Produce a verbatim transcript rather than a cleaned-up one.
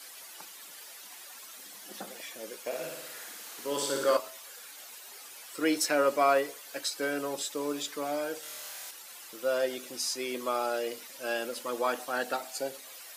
Show a bit better. We've also got three terabyte external storage drive. There you can see my uh, that's my Wi-Fi adapter.